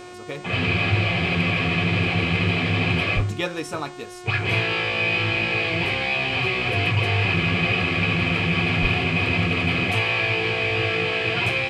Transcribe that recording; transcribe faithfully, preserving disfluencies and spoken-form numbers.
okay? But together they sound like this.